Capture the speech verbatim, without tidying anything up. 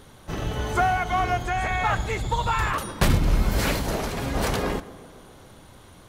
Feu à volonté! C'est parti, je bombarde!